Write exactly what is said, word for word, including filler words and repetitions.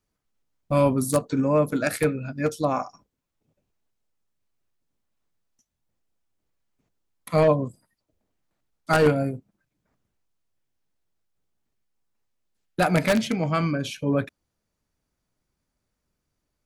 اه بالظبط، اللي هو في الاخر هيطلع. اه ايوه ايوه. لا ما كانش مهمش هو.